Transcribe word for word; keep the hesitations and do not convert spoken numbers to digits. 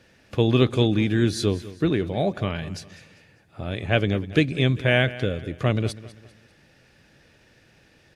political leaders of really of all kinds uh, having a big impact. Uh, the Prime Minister